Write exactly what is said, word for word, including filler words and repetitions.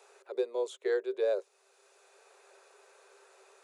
I've been most scared to death.